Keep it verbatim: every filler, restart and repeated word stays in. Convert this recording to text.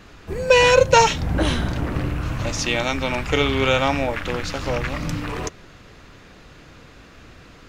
Merda! Eh sì, tanto non credo durerà molto questa cosa.